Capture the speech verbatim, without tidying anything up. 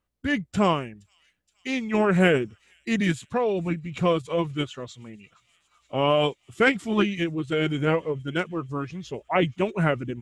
big time in your head, it is probably because of this WrestleMania. Uh, thankfully, it was edited out of the network version, so I don't have it in